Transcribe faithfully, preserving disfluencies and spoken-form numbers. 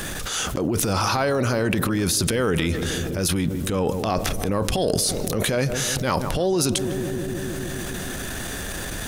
with a higher and higher degree of severity as we go up in our poles, okay? Now, pole is a